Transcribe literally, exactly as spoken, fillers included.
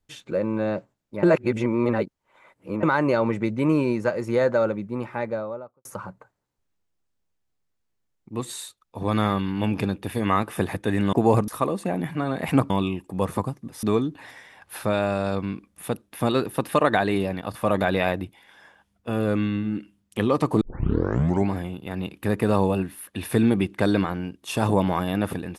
لان يعني لك جيب مين هي ينام عني او مش بيديني ز- زياده ولا بيديني حاجه ولا قصه حتى. بص، هو انا ممكن اتفق معاك في الحته دي ان الكبار خلاص، يعني احنا احنا الكبار فقط بس دول. ف... فت... فل- فاتفرج عليه، يعني اتفرج عليه عادي. أم... اللقطه كلها عمره ما هي يعني كده كده هو الف... الفيلم بيتكلم عن شهوه معينه في الانسان.